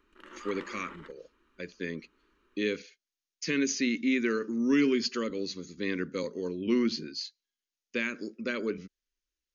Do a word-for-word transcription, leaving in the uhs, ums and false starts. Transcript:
for the Cotton Bowl. I think if Tennessee either really struggles with Vanderbilt or loses, that that would